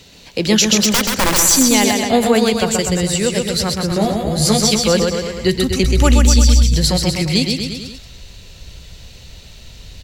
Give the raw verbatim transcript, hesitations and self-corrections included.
Eh bien, je constate que le signal envoyé par cette mesure est tout simplement aux antipodes de toutes les politiques de santé publique